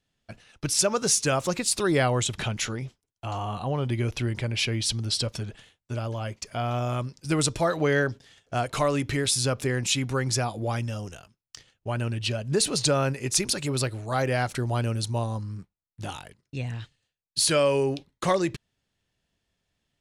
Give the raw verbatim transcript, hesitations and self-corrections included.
But some of the stuff, like it's three hours of country. Uh, I wanted to go through and kind of show you some of the stuff that, that I liked. Um, there was a part where uh, Carly Pearce is up there and she brings out Wynonna, Wynonna Judd. This was done, it seems like it was like right after Wynonna's mom died. Yeah. So Carly